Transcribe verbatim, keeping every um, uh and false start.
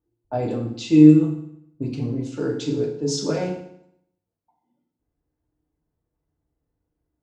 Item two, we can refer to it this way.